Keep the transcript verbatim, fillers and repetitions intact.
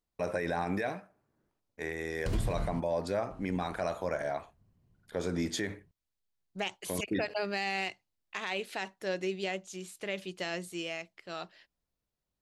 la Thailandia e ho visto la Cambogia, mi manca la Corea. Cosa dici? Beh, Consigli? secondo me hai fatto dei viaggi strepitosi, ecco.